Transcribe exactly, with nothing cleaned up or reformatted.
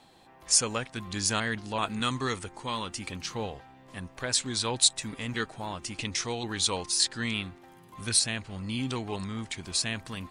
Select the desired lot number of the quality control, and press Results to enter Quality Control Results screen. The sample needle will move to the sampling